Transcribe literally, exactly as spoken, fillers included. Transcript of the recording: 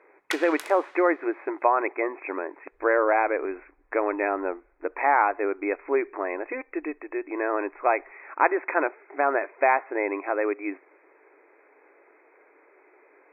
because they would tell stories with symphonic instruments. If Brer Rabbit was going down the, the path, it would be a flute playing, you know, and it's like, I just kind of found that fascinating how they would use